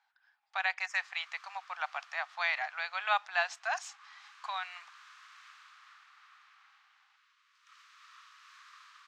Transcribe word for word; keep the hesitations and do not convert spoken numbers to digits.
para que se frite como por la parte de afuera. Luego lo aplastas con